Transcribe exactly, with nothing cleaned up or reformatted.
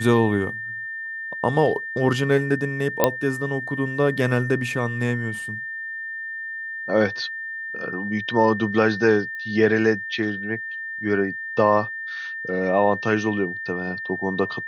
güzel oluyor. Ama o- orijinalinde dinleyip altyazıdan okuduğunda genelde bir şey anlayamıyorsun. Evet. Yani büyük ihtimalle dublajda yerele çevirmek göre daha e, avantajlı oluyor muhtemelen. O konuda